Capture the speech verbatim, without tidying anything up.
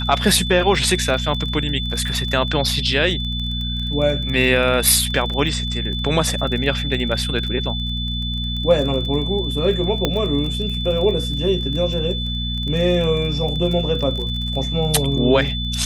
Après Super Hero, je sais que ça a fait un peu polémique parce que c'était un peu en C G I. Ouais. Mais euh, Super Broly, c'était le... pour moi, c'est un des meilleurs films d'animation de tous les temps. Ouais, non mais pour le coup, c'est vrai que moi, pour moi, le film Super Hero, la C G I était bien gérée, mais euh, j'en redemanderais pas quoi. Franchement. Euh... Ouais.